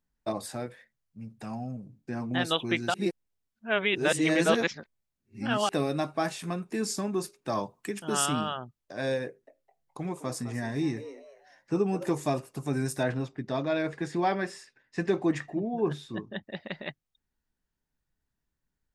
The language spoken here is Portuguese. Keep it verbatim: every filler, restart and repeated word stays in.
tal, sabe? Então, tem É, algumas no coisas. hospital, E, é verdade assim, que me dá essa, desse. É uma... então, é na parte de manutenção do hospital. Porque, tipo assim, Ah, é, como eu faço engenharia, todo mundo que eu falo que estou fazendo estágio no hospital, a galera fica assim, uai, mas você trocou de curso?